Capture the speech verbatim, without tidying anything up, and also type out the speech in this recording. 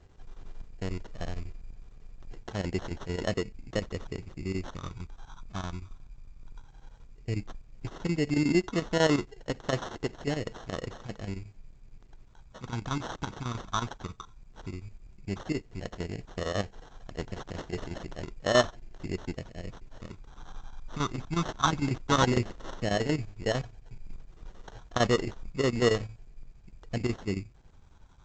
and um, kind of listen to other digestive views. Um, um, and ich finde, die Mythos wären etwas Spezielles, weil es hat ein, es hat ein ganz spezielles Ausdruck zu Musik natürlich. Äh, das, das wissen Sie dann, äh, Sie wissen das alles schon. So, ich muss eigentlich gar nichts sagen, ja, aber ich würde ein bisschen